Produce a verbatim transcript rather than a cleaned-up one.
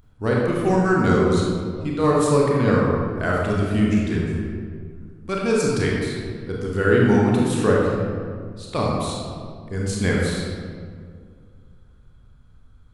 Right before her nose, he darts like an arrow after the fugitive, but hesitates at the very moment of striking, stops, and sniffs.